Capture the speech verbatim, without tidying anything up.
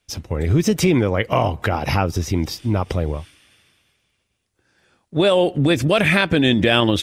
disappointing. Who's a team that like, oh, God, how's this team not playing well? Well, with what happened in Dallas